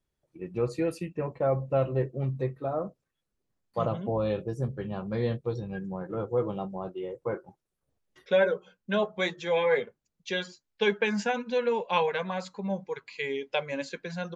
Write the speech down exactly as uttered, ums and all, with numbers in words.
Yo sí o sí tengo que adaptarle un teclado para Ujú. poder desempeñarme bien pues en el modelo de juego, en la modalidad de juego. Claro, no, pues yo a ver, yo estoy pensándolo ahora más como porque también estoy pensando